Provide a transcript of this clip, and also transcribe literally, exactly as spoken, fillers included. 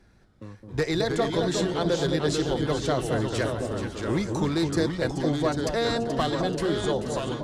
The Electoral Commission, under the leadership of Doctor Afenija, recollated and overturned parliamentary results